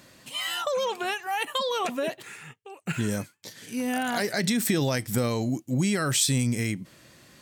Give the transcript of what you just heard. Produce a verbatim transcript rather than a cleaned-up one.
A little bit, right? A little bit. Yeah. Yeah. I, I do feel like, though, we are seeing a